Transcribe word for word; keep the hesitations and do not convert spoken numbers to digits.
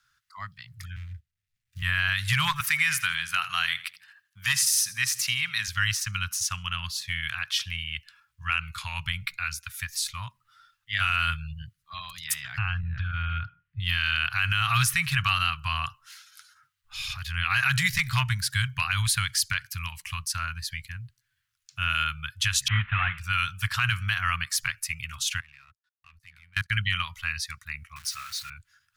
card bank. Yeah, you know what the thing is though is that like this this team is very similar to someone else who actually ran Carbink as the fifth slot. Yeah. Um, oh yeah, yeah. And uh, yeah, and uh, I was thinking about that, but oh, I don't know. I, I do think Carbink's good, but I also expect a lot of Clodsire this weekend. Um, just due to like the the kind of meta I'm expecting in Australia. I'm thinking there's going to be a lot of players who are playing Clodsire, so